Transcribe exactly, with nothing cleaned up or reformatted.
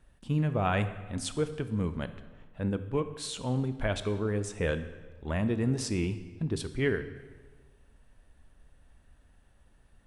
Keen of eye and swift of movement, and the books only passed over his head, landed in the sea, and disappeared.